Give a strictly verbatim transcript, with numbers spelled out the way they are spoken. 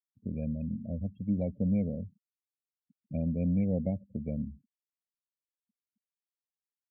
to them, and I have to be like a mirror, and then mirror back to them.